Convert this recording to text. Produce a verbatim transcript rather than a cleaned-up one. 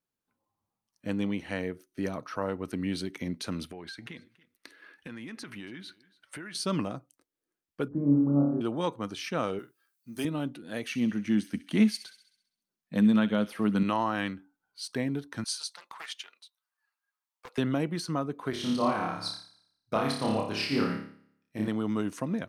And then we have the outro with the music and Tim's voice again. And the interviews, very similar, but then when I do the welcome of the show, then I actually introduce the guest, and then I go through the nine standard consistent questions. But there may be some other questions I ask based on what they're sharing, and then we'll move from there.